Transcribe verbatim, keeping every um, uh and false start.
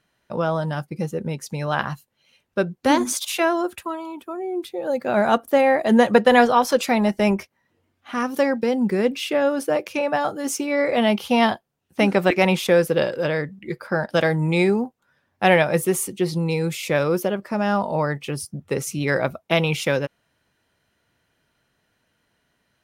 well enough because it makes me laugh. But best show of twenty twenty-two, like, are up there. And then, but then I was also trying to think, have there been good shows that came out this year? And I can't think of like any shows that are, that are current, that are new. I don't know. Is this just new shows that have come out, or just this year of any show that?